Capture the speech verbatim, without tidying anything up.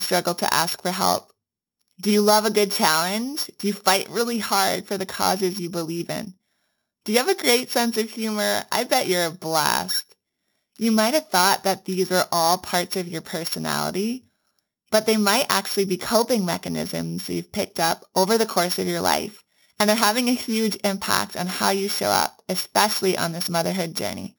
struggle to ask for help? Do you love a good challenge? Do you fight really hard for the causes you believe in? Do you have a great sense of humor? I bet you're a blast. You might have thought that these were all parts of your personality, but they might actually be coping mechanisms you've picked up over the course of your life, and are having a huge impact on how you show up, especially on this motherhood journey.